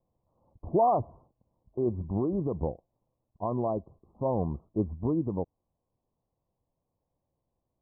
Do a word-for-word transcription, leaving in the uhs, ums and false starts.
Plus, it's breathable. Unlike foams, it's breathable.